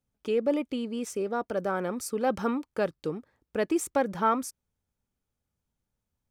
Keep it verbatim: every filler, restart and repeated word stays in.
Cable TV. सेवाप्रदानं सुलभं कर्तुं प्रतिस्पर्धां